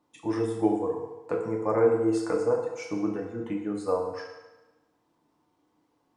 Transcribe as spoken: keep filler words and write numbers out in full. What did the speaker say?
уже сговору, так не пора ли ей сказать, что выдают ее замуж?